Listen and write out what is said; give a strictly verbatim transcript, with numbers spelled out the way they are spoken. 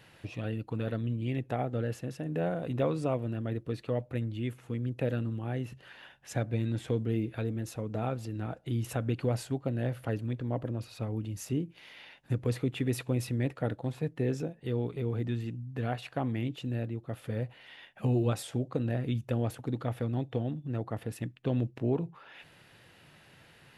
Já quando eu era menino e tal, adolescência, ainda, ainda usava, né? Mas depois que eu aprendi, fui me inteirando mais, sabendo sobre alimentos saudáveis e, na- e saber que o açúcar, né, faz muito mal para nossa saúde em si. Depois que eu tive esse conhecimento, cara, com certeza eu, eu reduzi drasticamente, né, ali o café, o açúcar, né? Então o açúcar do café eu não tomo, né? O café sempre tomo puro.